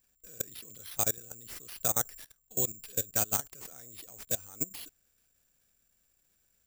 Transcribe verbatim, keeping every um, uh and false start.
Äh, ich unterscheide da nicht so stark und äh, da lag das eigentlich auf der Hand.